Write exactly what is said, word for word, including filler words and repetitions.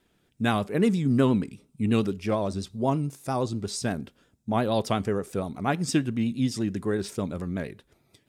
Now, if any of you know me, you know that Jaws is one thousand percent my all-time favorite film, and I consider it to be easily the greatest film ever made.